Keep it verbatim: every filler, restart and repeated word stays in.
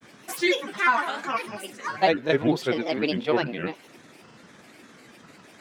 They've also been enjoying it.